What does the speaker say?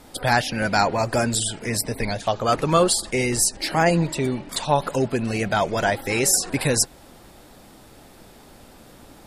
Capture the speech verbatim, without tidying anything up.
passionate about, while guns is the thing I talk about the most, is trying to talk openly about what I face, because